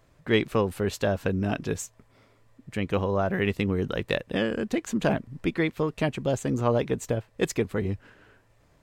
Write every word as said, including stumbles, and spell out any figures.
grateful for stuff and not just drink a whole lot or anything weird like that. Uh, take some time. Be grateful, count your blessings, all that good stuff. It's good for you.